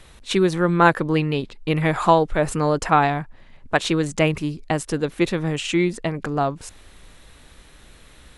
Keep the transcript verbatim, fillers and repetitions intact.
She was remarkably neat in her whole personal attire, but she was dainty as to the fit of her shoes and gloves.